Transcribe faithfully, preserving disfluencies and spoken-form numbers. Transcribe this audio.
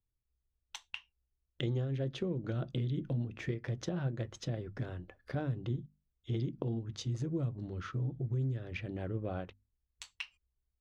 Enyanja Kyoga eri omu kicweka ky'ahagati kya Uganda kandi eri omu bukiizi bwa bumosho bw'enyanja Nalubaale.